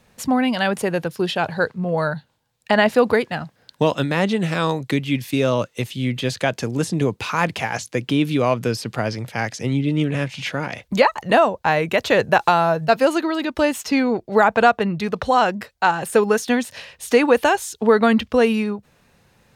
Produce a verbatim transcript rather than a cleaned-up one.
this morning, and I would say that the flu shot hurt more, and I feel great now. Well, imagine how good you'd feel if you just got to listen to a podcast that gave you all of those surprising facts and you didn't even have to try. Yeah, no, I get you. That, uh, that feels like a really good place to wrap it up and do the plug. Uh, so listeners, stay with us. We're going to play you